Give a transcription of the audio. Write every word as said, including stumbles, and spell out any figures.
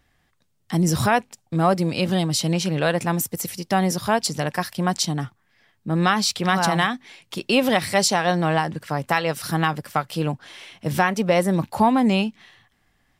אני זוכרת מאוד עם עברי, עם השני שלי, לא יודעת למה ספציפית איתו, אני זוכרת שזה לקח כמעט שנה. ממש כמעט וואו. שנה, כי עברי אחרי שהראל נולד, וכבר הייתה לי הבחנה, וכבר כאילו, הבנתי באיזה מקום אני,